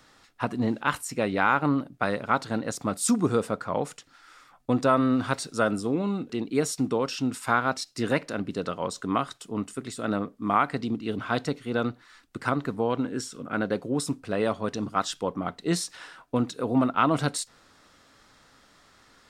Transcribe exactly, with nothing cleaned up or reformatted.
hat in den achtziger Jahren bei Radrennen erstmal Zubehör verkauft und dann hat sein Sohn den ersten deutschen Fahrraddirektanbieter daraus gemacht und wirklich so eine Marke, die mit ihren Hightech-Rädern bekannt geworden ist und einer der großen Player heute im Radsportmarkt ist. Und Roman Arnold hat